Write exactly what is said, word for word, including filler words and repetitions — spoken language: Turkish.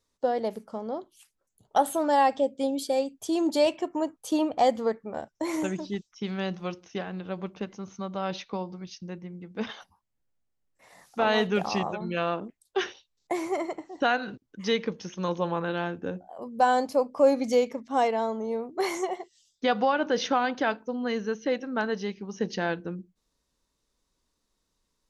Böyle bir konu. Asıl merak ettiğim şey Team Jacob mı, Team Edward mı? Tabii ki Team Edward, yani Robert Pattinson'a da aşık olduğum için dediğim gibi. Ben Ama Edward'çıydım ya. Sen Jacob'çısın o zaman herhalde. Ben çok koyu bir Jacob hayranıyım. Ya bu arada şu anki aklımla izleseydim ben de Jacob'u seçerdim.